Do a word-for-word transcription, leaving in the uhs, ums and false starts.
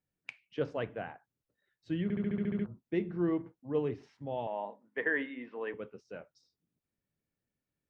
just like that. So you can do big group really small very easily with the Sims.